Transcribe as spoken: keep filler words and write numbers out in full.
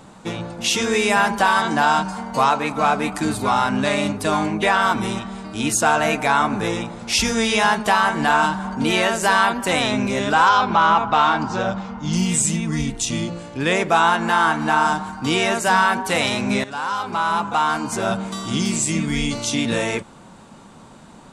Shui antana, guabi guabi kuzwan lentong biami, isale gambe. Shui antana, niezanteng ilama banza, easy richi, le banana, niezanteng ilama banza, easy richi le.